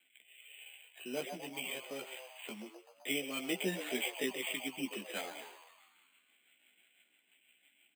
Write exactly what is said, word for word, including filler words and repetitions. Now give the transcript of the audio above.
Lassen Sie mich etwas zum Thema Mittel für städtische Gebiete sagen.